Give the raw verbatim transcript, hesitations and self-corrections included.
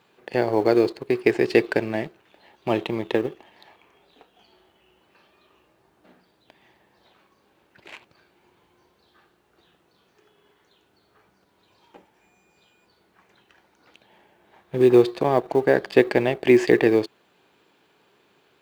या होगा दोस्तों कि कैसे चेक करना है मल्टीमीटर में। अभी दोस्तों आपको क्या चेक करना है, प्रीसेट है दोस्तों।